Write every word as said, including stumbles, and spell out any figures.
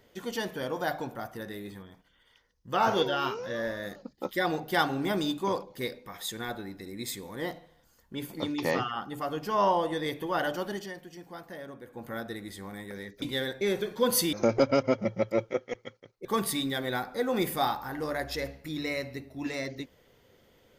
cinquecento euro, vai a comprarti la televisione. Vado da, eh, chiamo, chiamo un mio amico che è appassionato di televisione, mi, okay. mi fa, mi ha fatto, Gio, gli ho detto, guarda, c'ho trecentocinquanta euro per comprare la televisione, gli ho detto, gli ho detto consigli, consigliamela, e lui mi fa, allora c'è P L E D, Q L E D,